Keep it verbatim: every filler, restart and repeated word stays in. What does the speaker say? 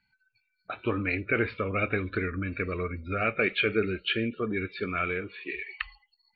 Attualmente restaurata e ulteriormente valorizzata, è sede del Centro Direzionale Alfieri.